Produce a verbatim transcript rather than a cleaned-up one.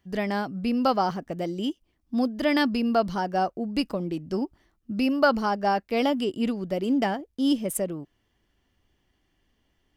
ಮುದ್ರಣ ಬಿಂಬವಾಹಕದಲ್ಲಿ ಮುದ್ರಣ ಬಿಂಬಭಾಗ ಉಬ್ಬಿಕೊಂಡಿದ್ದು, ಬಿಂಬಭಾಗ ಕೆಳಗೆ ಇರುವುದರಿಂದ ಈ ಹೆಸರು.